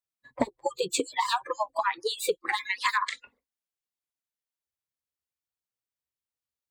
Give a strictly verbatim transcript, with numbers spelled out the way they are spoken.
พบผู้ติดเชื้อแล้วรวมกว่ายี่สิบรายค่ะ